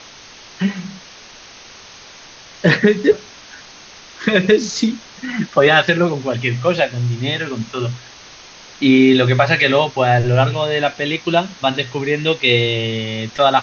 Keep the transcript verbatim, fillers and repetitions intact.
Sí, podías hacerlo con cualquier cosa, con dinero, con todo. Y lo que pasa es que luego, pues a lo largo de la película, van descubriendo que todas las